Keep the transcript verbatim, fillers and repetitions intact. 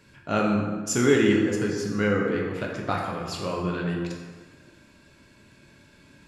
Um, so really, I suppose it's a mirror being reflected back on us rather than any